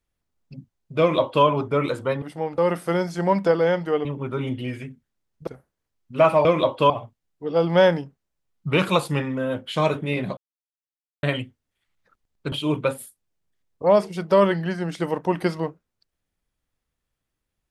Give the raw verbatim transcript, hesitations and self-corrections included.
دوري الابطال والدوري الاسباني مش مهم. الدوري الفرنسي ممتع الايام دي ولا؟ والدوري الانجليزي. لا طبعا دوري الابطال والالماني. بيخلص من آه، شهر اتنين يعني شهور بس. خلاص، مش الدوري الانجليزي مش ليفربول كسبه؟